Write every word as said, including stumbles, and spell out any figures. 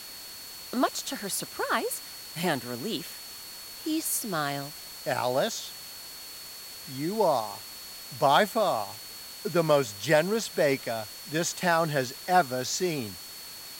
Much to her surprise and relief, he smiled. Alice, you are, by far, the most generous baker this town has ever seen.